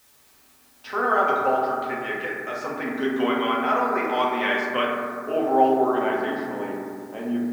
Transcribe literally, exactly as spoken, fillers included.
Turn around the culture, can you get uh, something good going on, not only on the ice, but overall organizationally. And you